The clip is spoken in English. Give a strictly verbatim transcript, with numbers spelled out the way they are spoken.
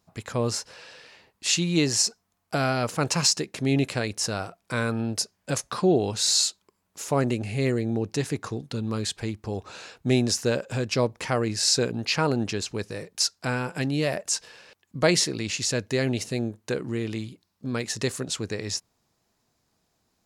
because she is a fantastic communicator and, of course, finding hearing more difficult than most people means that her job carries certain challenges with it. Uh, and yet, basically, she said the only thing that really makes a difference with it is